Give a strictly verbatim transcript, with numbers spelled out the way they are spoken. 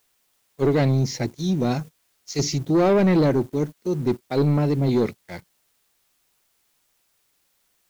organizativa se situaba en el aeropuerto de Palma de Mallorca.